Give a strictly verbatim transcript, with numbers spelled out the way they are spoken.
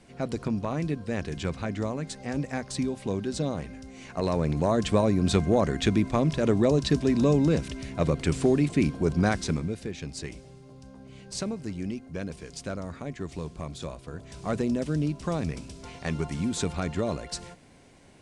have the combined advantage of hydraulics and axial flow design, allowing large volumes of water to be pumped at a relatively low lift of up to forty feet with maximum efficiency. Some of the unique benefits that our HydroFlow pumps offer are they never need priming, and with the use of hydraulics,